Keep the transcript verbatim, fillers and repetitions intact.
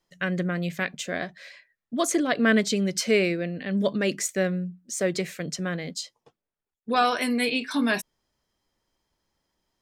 and a manufacturer. What's it like managing the two, and, and what makes them so different to manage? Well, in the e-commerce